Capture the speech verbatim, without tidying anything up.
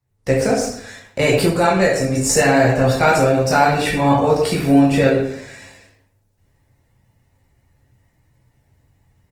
טקסס, כי הוא גם בעצם ביצע את המחקר הזה, ואני רוצה לשמוע עוד כיוון של